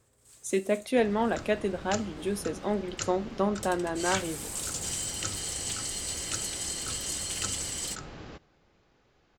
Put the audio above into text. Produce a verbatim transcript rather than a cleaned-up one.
C'est actuellement la cathédrale du diocèse anglican d'Antananarivo.